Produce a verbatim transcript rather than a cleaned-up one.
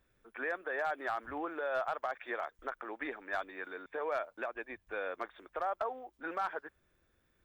التلامذة يعني عملوا أربع كيرات نقلوا بهم يعني سواء لإعدادية مقسم التراب أو للمعهد